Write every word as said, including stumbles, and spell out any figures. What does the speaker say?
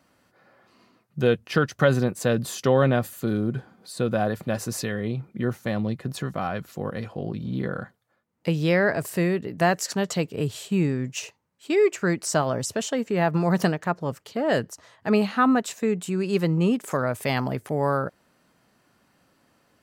The church president said, store enough food so that, if necessary, your family could survive for a whole year. A year of food? That's going to take a huge, huge root cellar, especially if you have more than a couple of kids. I mean, how much food do you even need for a family for?